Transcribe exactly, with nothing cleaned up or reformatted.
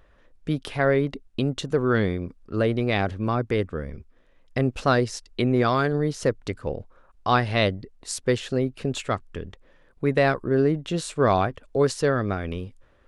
be carried into the room leading out of my bedroom and placed in the iron receptacle I had specially constructed without religious rite or ceremony.